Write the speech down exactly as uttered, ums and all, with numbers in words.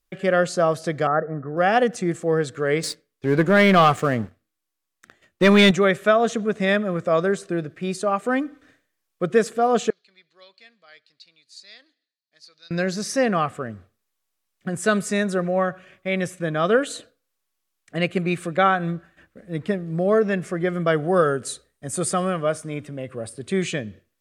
dedicate ourselves to God in gratitude for His grace through the grain offering. Then we enjoy fellowship with Him and with others through the peace offering. But this fellowship can be broken by continued sin, and so then there's a sin offering. And some sins are more heinous than others, and it can be forgotten, it can more than forgiven by words, and so some of us need to make restitution.